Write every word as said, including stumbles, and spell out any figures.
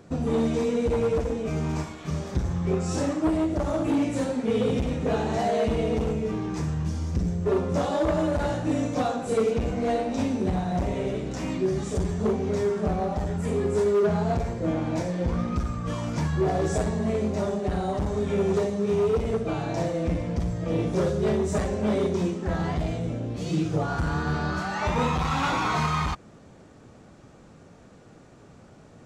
ก็ฉันไม่ต้องที่จะมีใครก็เพราะว่ารักคือความจริงและยิ่งใหญ่ด้วยฉันคงไม่พร้อมที่จะรักใครปล่อยฉันให้เงาเงาอยู่อย่างนี้ไปให้คนอย่างฉันไม่มีใครดีกว่า